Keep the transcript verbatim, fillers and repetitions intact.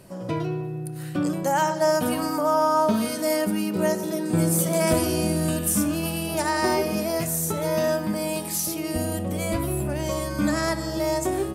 And I love you more with every breath in this air. U T I S M makes you different, not less.